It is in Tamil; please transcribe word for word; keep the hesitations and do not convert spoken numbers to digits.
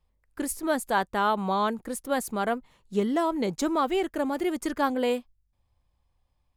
கிறிஸ்துமஸ் தாத்தா, மான், கிறிஸ்துமஸ் மரம் எல்லாம் நெஜமாவே இருக்கற மாதிரி வச்சிருக்காங்களே!